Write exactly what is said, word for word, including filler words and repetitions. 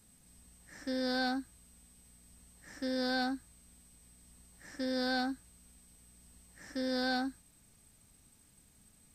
喝喝喝喝